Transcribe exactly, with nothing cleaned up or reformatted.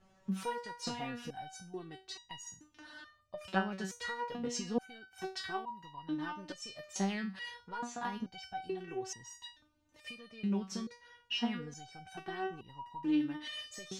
weiterzuhelfen als nur mit Essen. Oft dauert es Tage, bis sie so viel Vertrauen gewonnen haben, dass sie erzählen, was eigentlich bei ihnen los ist. Viele, die in Not sind, schämen sich und verbergen ihre Probleme. Sich